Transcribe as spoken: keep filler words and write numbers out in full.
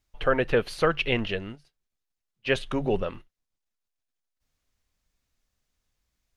alternative search engines, just Google them.